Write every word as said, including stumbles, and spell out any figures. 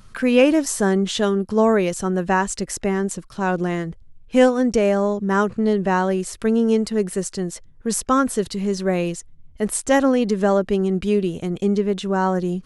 Creative sun shone glorious on the vast expanse of cloudland, hill and dale, mountain and valley springing into existence, responsive to his rays, and steadily developing in beauty and individuality.